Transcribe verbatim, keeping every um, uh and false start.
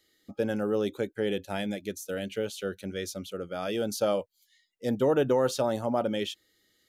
in a really quick period of time that gets their interest or conveys some sort of value. And so in door-to-door selling home automation,